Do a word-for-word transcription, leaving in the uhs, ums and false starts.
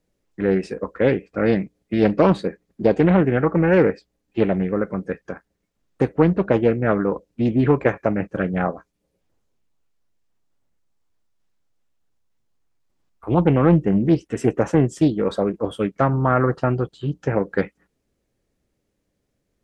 Y le dice, ok, está bien. Y entonces, ¿ya tienes el dinero que me debes? Y el amigo le contesta, te cuento que ayer me habló y dijo que hasta me extrañaba. ¿Cómo que no lo entendiste? Si está sencillo, o, sea, o soy tan malo echando chistes o qué.